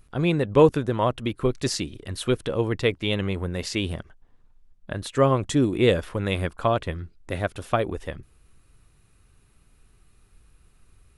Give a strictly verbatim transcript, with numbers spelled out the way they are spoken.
I mean that both of them ought to be quick to see and swift to overtake the enemy when they see him, and strong too if, when they have caught him, they have to fight with him.